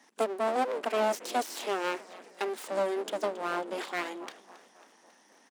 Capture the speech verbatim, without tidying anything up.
The bullet grazed his hair and flew into the wall behind.